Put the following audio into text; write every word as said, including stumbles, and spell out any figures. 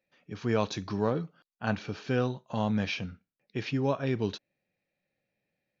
if we are to grow and fulfill our mission. If you are able to